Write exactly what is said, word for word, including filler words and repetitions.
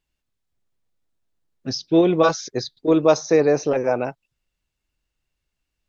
School bus school bus से race लगाना।